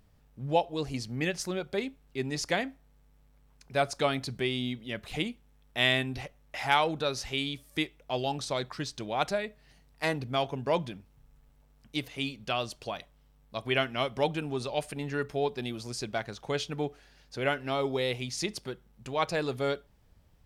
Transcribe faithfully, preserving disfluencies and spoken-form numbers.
What will his minutes limit be in this game? That's going to be, you know, key. And how does he fit alongside Chris Duarte and Malcolm Brogdon if he does play? Like, we don't know. Brogdon was off an injury report, then he was listed back as questionable. So we don't know where he sits. But Duarte Levert,